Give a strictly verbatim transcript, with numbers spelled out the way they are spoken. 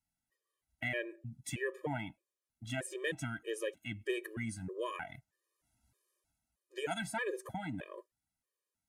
And to your point, Jesse Minter is like a big reason why. The other side of this coin, though,